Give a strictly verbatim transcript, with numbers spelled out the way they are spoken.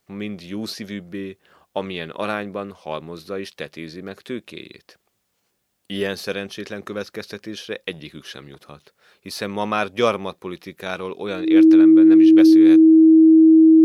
mind jószívűbbé, amilyen arányban halmozza és tetézi meg tőkéjét. Ilyen szerencsétlen következtetésre egyikük sem juthat, hiszen ma már gyarmatpolitikáról olyan értelemben nem is beszélhet,